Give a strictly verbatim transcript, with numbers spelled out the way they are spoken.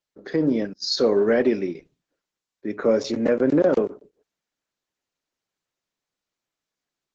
opinions so readily, because you never know